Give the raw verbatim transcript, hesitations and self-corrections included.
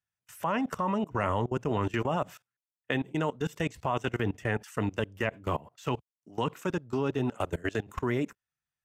Find common ground with the ones you love. And, you know, this takes positive intent from the get-go. So look for the good in others and create